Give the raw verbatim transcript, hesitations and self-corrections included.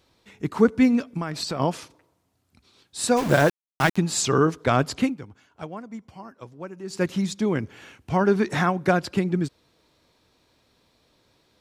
Equipping myself so that I can serve God's kingdom. I want to be part of what it is that He's doing. Part of it, how God's kingdom is